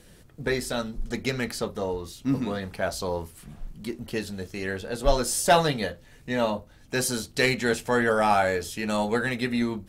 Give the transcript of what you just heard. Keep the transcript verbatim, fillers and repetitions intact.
based on the gimmicks of those mm-hmm. of William Castle of getting kids into theaters, as well as selling it. You know, this is dangerous for your eyes. You know, we're going to give you